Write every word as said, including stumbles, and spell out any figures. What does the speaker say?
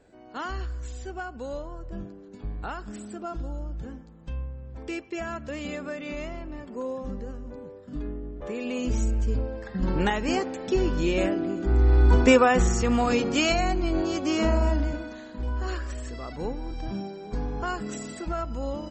Ах, свобода, ах, свобода, ты пятое время года. Ты листик на ветке ели, ты восьмой день недели. Ах, свобода, ах, свобода.